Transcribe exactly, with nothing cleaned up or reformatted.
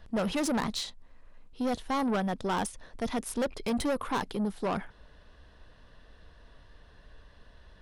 No, here's a match. He had found one at last that had slipped into a crack in the floor.